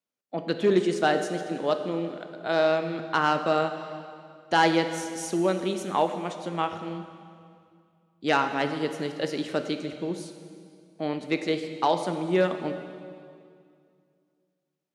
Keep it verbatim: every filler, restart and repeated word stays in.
Und natürlich, es war jetzt nicht in Ordnung, ähm, aber da jetzt so einen Riesenaufmarsch zu machen, ja, weiß ich jetzt nicht. Also ich fahre täglich Bus und wirklich außer mir und